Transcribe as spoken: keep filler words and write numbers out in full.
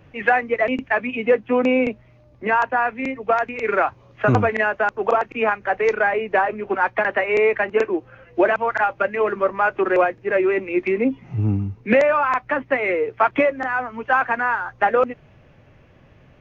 isaan jedhanii tabii jechuun nyaataa fi dhugaatii irra sababa nyaataa dhugaatii hanqatee irraa daa'imni kun akkana ta'ee kan jedhu walaafoo dhaabbannee wal mormaa turre waajjira U N tiin mee yoo akkas ta'e fakkeenya mucaa kana dhaloonni